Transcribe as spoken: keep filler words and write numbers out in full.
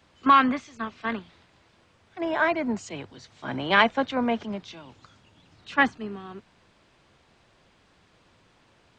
Mom, this is not funny. Honey, I didn't say it was funny. I thought you were making a joke. Trust me, Mom.